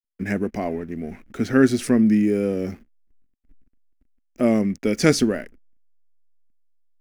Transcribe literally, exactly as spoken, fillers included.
and have her power anymore. Because hers is from the uh, um the Tesseract.